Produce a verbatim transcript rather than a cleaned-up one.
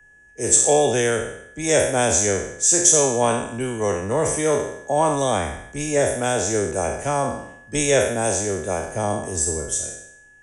It's all there. B F Mazzeo, six oh one New Road in Northfield. Online, b f mazzeo dot com. b f mazzeo dot com is the website.